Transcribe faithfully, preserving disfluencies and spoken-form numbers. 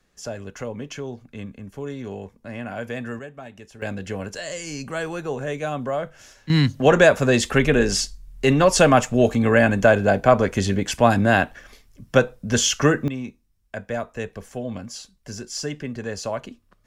say, Latrell Mitchell in, in footy, or, you know, if Andrew Redmayne gets around the joint, it's, hey, Grey Wiggle, how you going, bro? Mm. What about for these cricketers, and not so much walking around in day-to-day public, because you've explained that, but the scrutiny about their performance, does it seep into their psyche?